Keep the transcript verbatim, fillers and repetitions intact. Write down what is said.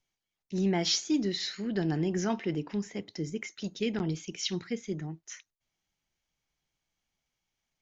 L'image ci-dessous donne un exemple des concepts expliqués dans les sections précédentes.